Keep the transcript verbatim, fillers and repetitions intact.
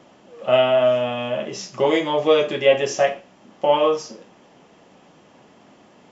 uh is going over to the other side, Paul's